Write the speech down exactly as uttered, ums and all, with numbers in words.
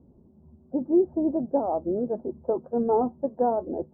Did you see the garden that it took the master gardener